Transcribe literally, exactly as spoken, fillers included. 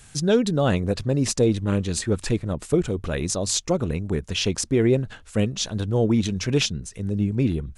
There's no denying that many stage managers who have taken up photoplays are struggling with the Shakespearean, French and Norwegian traditions in the new medium,